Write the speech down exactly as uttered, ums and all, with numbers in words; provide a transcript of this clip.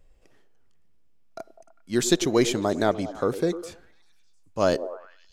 your situation might not be perfect, but